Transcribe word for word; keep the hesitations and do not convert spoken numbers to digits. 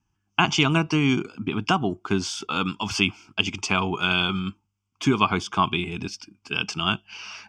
Actually, I'm going to do a bit of a double because, um, obviously, as you can tell, um, two of our hosts can't be here this, uh, tonight.